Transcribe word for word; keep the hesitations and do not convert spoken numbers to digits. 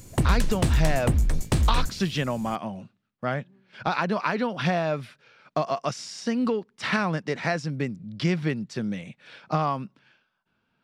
I don't have oxygen on my own, right? I, I don't I don't have a, a single talent that hasn't been given to me. Um,